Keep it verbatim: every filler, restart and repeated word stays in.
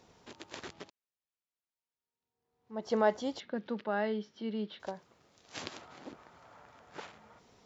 математематичка тупая истеричка